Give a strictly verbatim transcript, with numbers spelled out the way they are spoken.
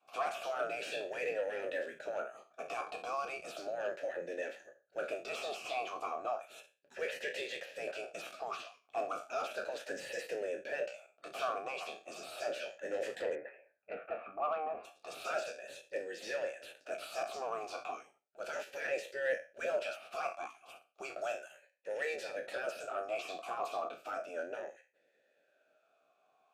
Platform Nation waiting around every corner. Adaptability is more important than ever. When conditions change without notice, quick strategic thinking is crucial. And with obstacles consistently impending, determination is essential in overcoming them. It's this willingness, decisiveness, and resilience that sets Marines apart. With our fighting spirit, we don't just fight battles, we win them. Marines are the constant our nation counts on to fight the unknown.